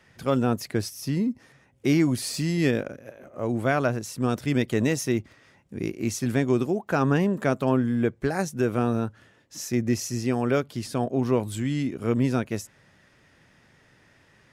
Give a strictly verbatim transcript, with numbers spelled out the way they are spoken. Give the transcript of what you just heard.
d'Anticosti et aussi euh, a ouvert la cimenterie Mequenès. Et, et, et Sylvain Gaudreault, quand même, quand on le place devant ces décisions-là qui sont aujourd'hui remises en question,